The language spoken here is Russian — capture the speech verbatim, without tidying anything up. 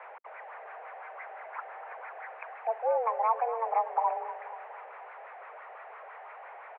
Какими наградами награждали?